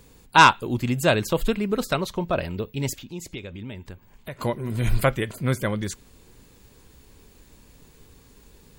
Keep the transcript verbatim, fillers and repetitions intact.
a utilizzare il software libero stanno scomparendo inespi- inspiegabilmente. Ecco, infatti noi stiamo dis-